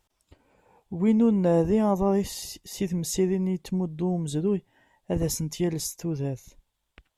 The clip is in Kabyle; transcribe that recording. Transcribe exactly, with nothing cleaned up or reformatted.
Win ur neɛdi aḍar-is si temsirin i yettmuddu umezruy, ad asent-yales tudert.